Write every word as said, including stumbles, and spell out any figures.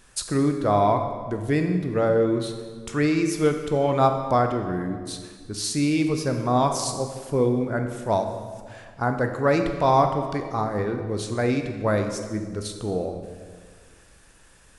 Screwed dark, the wind rose, trees were torn up by the roots, the sea was a mass of foam and froth, and a great part of the isle was laid waste with the storm.